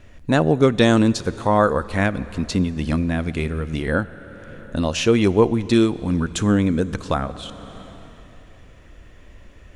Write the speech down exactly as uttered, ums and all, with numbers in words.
Now we'll go down into the car or cabin, continued the young navigator of the air, and I'll show you what we do when we're touring amid the clouds.